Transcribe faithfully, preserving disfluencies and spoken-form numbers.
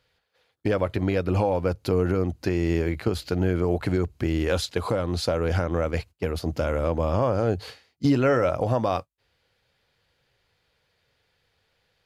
Vi har varit i Medelhavet och runt i kusten. Nu åker vi upp i Östersjön så här, och är här några veckor och sånt där. Och jag bara, ja, jag gillar det. Och han bara,